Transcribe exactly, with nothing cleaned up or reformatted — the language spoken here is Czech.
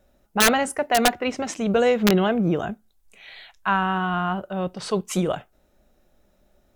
Máme dneska téma, který jsme slíbili v minulém díle, a to jsou cíle.